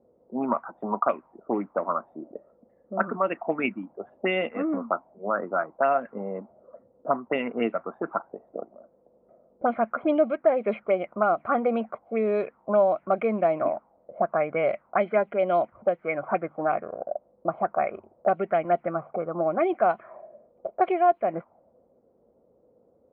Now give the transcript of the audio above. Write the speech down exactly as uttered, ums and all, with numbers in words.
に今立ち向かうっていう、そういったお話です。あくまでコメディとして、うん、その作品は描いた、えー、短編映画として作成しております。作品の舞台として、まあ、パンデミック中の、まあ、現代の社会でアジア系の人たちへの差別のある、まあ、社会が舞台になってますけれども、何かきっかけがあったんです